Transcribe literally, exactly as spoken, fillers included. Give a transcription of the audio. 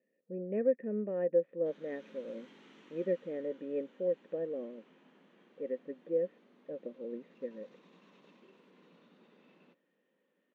We never come by this love naturally, neither can it be enforced by laws. It is the gift of the Holy Spirit.